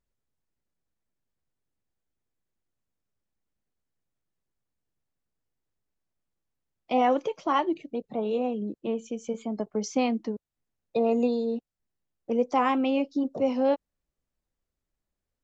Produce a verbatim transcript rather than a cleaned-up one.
É, o teclado que eu dei pra ele, esse sessenta por cento, ele, ele tá meio que emperrando.